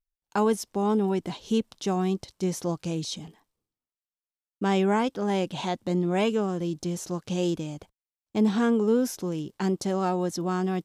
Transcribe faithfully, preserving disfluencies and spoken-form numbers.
I was born with a hip joint dislocation. My right leg had been regularly dislocated and hung loosely until I was one or